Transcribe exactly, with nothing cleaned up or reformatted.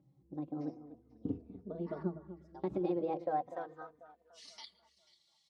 Like, only believe all. That's the name of the actual episode.